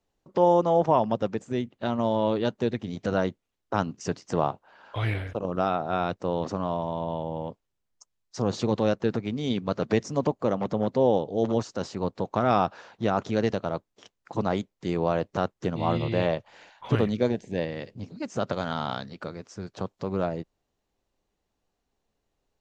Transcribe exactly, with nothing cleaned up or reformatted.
事のオファーをまた別で、あの、やってる時にいただいたんですよ、実は。はいはい。その、ら、あと、その、その仕事をやってる時に、また別のとこからもともと応募してた仕事から、いや、空きが出たから来ないって言われたっていうのもあるのええで、ちょっとはい。にかげつで、にかげつだったかな？ に ヶ月ちょっとぐらい